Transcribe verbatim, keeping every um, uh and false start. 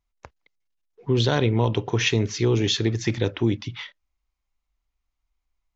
Usare in modo coscienzioso i servizi gratuiti.